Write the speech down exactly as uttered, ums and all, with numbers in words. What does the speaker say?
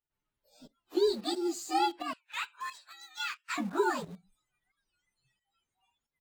Ты горишь это, какой у меня огонь!